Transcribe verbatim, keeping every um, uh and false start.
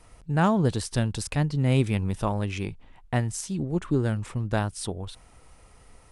Now let us turn to Scandinavian mythology and see what we learn from that source.